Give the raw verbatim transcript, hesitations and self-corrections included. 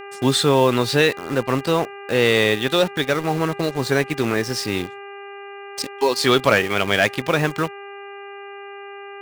Uso, no sé, de pronto, eh, yo te voy a explicar más o menos cómo funciona aquí, tú me dices si, si, si voy por ahí. Bueno, mira, aquí por ejemplo,